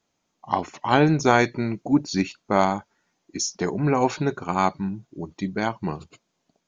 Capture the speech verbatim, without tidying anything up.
Auf allen Seiten gut sichtbar ist der umlaufende Graben und die Berme.